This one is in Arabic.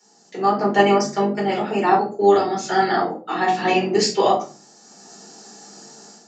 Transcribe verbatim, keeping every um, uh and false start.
في نقطة تانية مثلًا ممكن هيروحوا يلعبوا كورة مثلًا أو عارفة هينبسطوا أكتر.